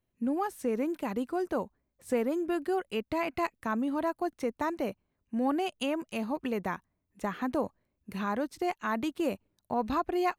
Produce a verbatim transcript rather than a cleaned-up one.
ᱱᱚᱶᱟ ᱥᱮᱹᱨᱮᱹᱧ ᱠᱟᱹᱨᱤᱜᱚᱞ ᱫᱚ ᱥᱮᱹᱨᱮᱹᱧ ᱵᱮᱜᱚᱨ ᱮᱴᱟᱜ ᱮᱴᱟᱜ ᱠᱟᱹᱢᱤᱦᱚᱨᱟ ᱠᱚ ᱪᱮᱛᱟᱱ ᱨᱮ ᱢᱚᱱᱮ ᱮᱢ ᱮᱦᱚᱵ ᱞᱮᱫᱟ ᱡᱟᱦᱟᱸ ᱫᱚ ᱜᱷᱟᱨᱚᱸᱡᱽ ᱨᱮ ᱟᱹᱰᱤ ᱜᱮ ᱚᱵᱷᱟᱵᱽ ᱨᱮᱭᱟᱜ